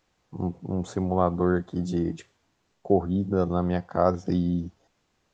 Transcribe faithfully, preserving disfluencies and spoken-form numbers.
um, um simulador aqui de, de corrida na minha casa e